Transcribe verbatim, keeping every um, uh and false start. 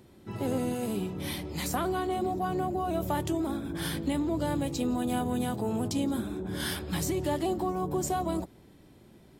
Hey, nasanga ne mukwano gwoyo Fatuma ne mugambe kimonyabonya ku mutima masika genkulukusa bwe